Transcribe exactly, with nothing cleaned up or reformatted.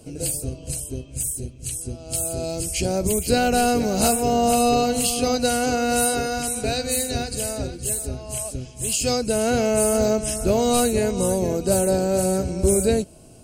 کبوترم هوایی شدم، ببین عجب جدایی شدم، دعای مادرم بوده